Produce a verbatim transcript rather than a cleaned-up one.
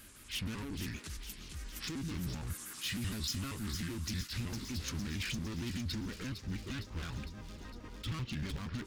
Shmelly. Furthermore, she has not revealed detailed information relating to her ethnic background. Talking about her